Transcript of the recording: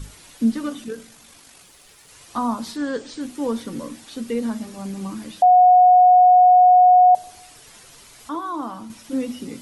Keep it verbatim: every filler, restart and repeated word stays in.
你这个是啊，是是做什么？是 data 相关的吗？还是？啊，思维体。